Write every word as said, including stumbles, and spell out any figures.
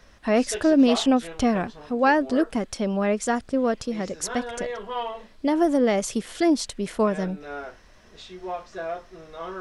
Her exclamation of terror, her wild look at him were exactly what he had expected. Nevertheless, he flinched before them.